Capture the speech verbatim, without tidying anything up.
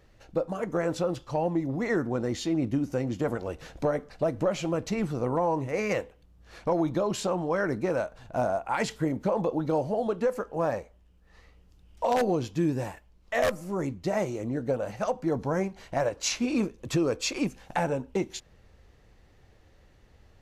But my grandsons call me weird when they see me do things differently, like brushing my teeth with the wrong hand. Or we go somewhere to get a, a ice cream cone, but we go home a different way. Always do that every day, and you're going to help your brain at achieve, to achieve at an ex